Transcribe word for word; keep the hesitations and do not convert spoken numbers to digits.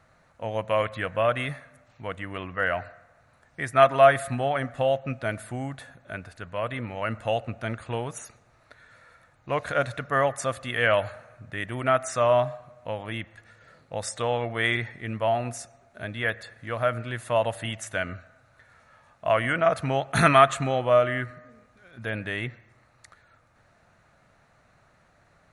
or about your body, what you will wear. Is not life more important than food, and the body more important than clothes? Look at the birds of the air. They do not sow or reap or store away in barns, and yet your heavenly Father feeds them. Are you not more, much more value than they?